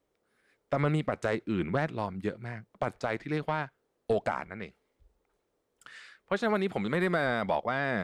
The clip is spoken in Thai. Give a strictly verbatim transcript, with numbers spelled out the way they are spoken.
แต่มันมีปัจจัยอื่นแวดล้อมเยอะมากปัจจัยที่เรียกว่าโอกาสนั่นเองเพราะฉะนั้นวันนี้ผมไม่ได้มาบอกว่า